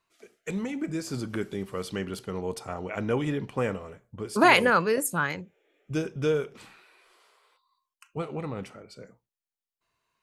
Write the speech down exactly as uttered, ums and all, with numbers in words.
And maybe this is a good thing for us, maybe to spend a little time with. I know he didn't plan on it, but still, right, no, but it's fine. The the what what am I trying to say?